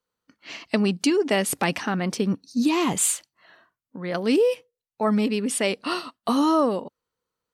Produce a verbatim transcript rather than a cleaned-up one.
And we do this by commenting, yes, really? Or maybe we say, oh,